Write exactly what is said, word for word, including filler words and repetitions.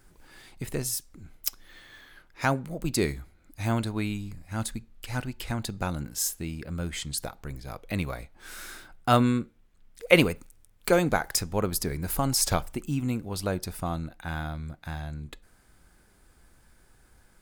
if there's how what we do, how do we how do we how do we counterbalance the emotions that brings up? Anyway, um, anyway, going back to what I was doing, the fun stuff. The evening was loads of fun, um, and